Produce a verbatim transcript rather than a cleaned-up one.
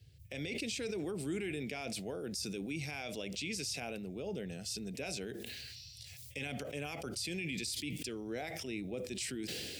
and making sure that we're rooted in God's word so that we have, like Jesus had in the wilderness, in the desert, an, an opportunity to speak directly what the truth